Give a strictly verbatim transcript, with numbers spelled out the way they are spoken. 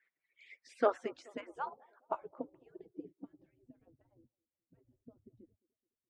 Sausage Sizzle, our community fundraiser event, where the sausages